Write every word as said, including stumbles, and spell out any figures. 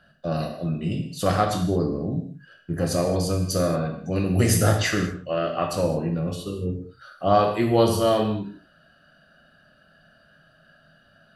uh, on me. So I had to go alone because I wasn't uh, going to waste that trip uh, at all, you know. So uh, it was um